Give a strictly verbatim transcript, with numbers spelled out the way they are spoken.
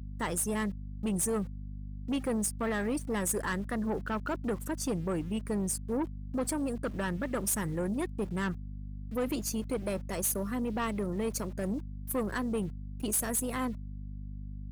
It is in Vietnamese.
tại Xi'an, Bình Dương. Beacons Polaris là dự án căn hộ cao cấp được phát triển bởi Beacons Group, một trong những tập đoàn bất động sản lớn nhất Việt Nam. Với vị trí tuyệt đẹp tại số hai mươi ba đường Lê Trọng Tấn, phường An Bình, thị xã Di An,